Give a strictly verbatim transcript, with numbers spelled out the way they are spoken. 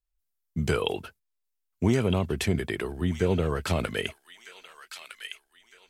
Build. We have an opportunity to rebuild our economy.